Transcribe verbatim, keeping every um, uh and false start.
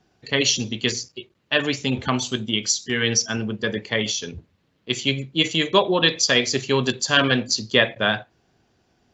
dedication, because everything comes with the experience and with dedication. If you if you've got what it takes, if you're determined to get there,